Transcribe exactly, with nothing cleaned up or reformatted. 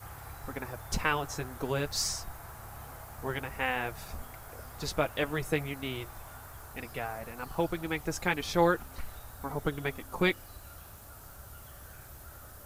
We're going to have talents and glyphs. We're going to have just about everything you need in a guide. And I'm hoping to make this kind of short. We're hoping to make it quick.